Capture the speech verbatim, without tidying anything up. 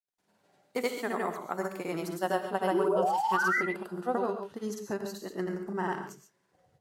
If you know of other games that play with has free control, please post it in the comments.